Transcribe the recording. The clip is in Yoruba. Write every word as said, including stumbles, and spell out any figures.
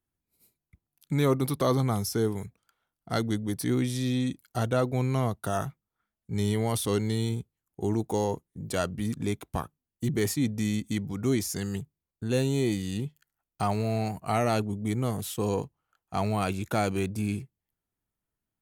Ní ọdún two thousand seven, agbègbè tí ó yí adágún náà ká ni wọ́n sọ ní orúkọ Jabi Lake Park, ibẹ̀ sì di ibùdó ìsinmi. Lẹ́yìn èyí, àwọn ará agbègbè náà sọ àwọn àyíká ibẹ̀ di